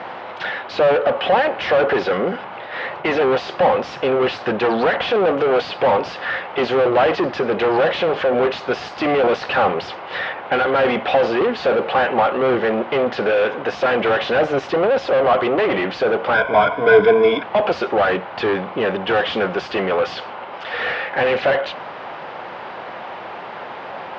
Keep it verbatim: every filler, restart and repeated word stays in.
So a Planck tropism is a response in which the direction of the response is related to the direction from which the stimulus comes. And it may be positive, so the plant might move in, into the, the same direction as the stimulus, or it might be negative, so the plant might move in the opposite way to, you know, the direction of the stimulus. And in fact,